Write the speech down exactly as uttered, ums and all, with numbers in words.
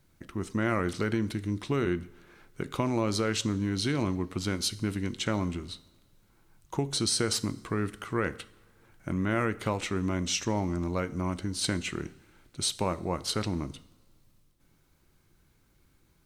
with Maoris led him to conclude that colonisation of New Zealand would present significant challenges. Cook's assessment proved correct, and Maori culture remained strong in the late nineteenth century, despite white settlement.